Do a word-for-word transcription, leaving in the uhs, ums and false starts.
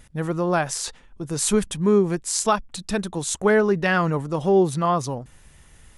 Nevertheless, with a swift move, it slapped a tentacle squarely down over the hole's nozzle.